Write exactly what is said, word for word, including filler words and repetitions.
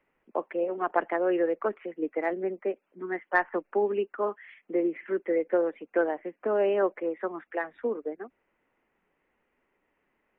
o que é un aparcadoiro de coches, literalmente nun espazo público de disfrute de todos e todas. Isto é o que son os plans urbe, non?